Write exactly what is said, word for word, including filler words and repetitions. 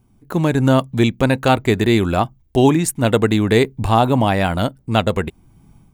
മയക്കുമരുന്ന് വിൽപ്പനക്കാർക്കെതിരെയുള്ള പോലീസ് നടപടിയുടെ ഭാഗമായാണ് നടപടി